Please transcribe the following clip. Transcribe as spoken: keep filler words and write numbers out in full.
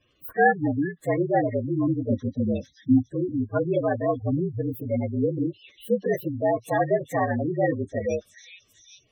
Scar ನದಿ ಚಳಿಗಾಲದಲ್ಲಿ ಮಂಜುಗಟ್ಟುತ್ತದೆ ಮತ್ತು ಈ ಭವ್ಯವಾದ ಘನೀಭವಿಸಿದ ನದಿಯಲ್ಲಿ ಸುಪ್ರಸಿದ್ಧ ಚಾದರ್ ಚಾರಣವು ಜರುಗುತ್ತದೆ.